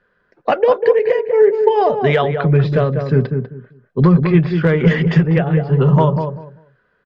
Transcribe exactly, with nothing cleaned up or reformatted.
I'm not going to get very far, the alchemist answered, looking straight into the eyes of the horse.